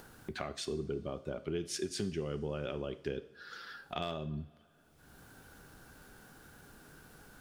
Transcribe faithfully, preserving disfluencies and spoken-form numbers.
He talks a little bit about that, but it's it's enjoyable. I, I liked it. Um,